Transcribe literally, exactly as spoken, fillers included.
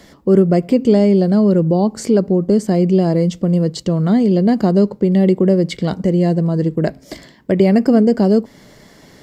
ஒரு பக்கெட்டில் இல்லைனா ஒரு பாக்ஸில் போட்டு சைடில் அரேஞ்ச் பண்ணி வச்சிட்டோன்னா, இல்லைனா கதவுக்கு பின்னாடி கூட வச்சுக்கலாம் தெரியாத மாதிரி கூட. பட் எனக்கு வந்து கதவு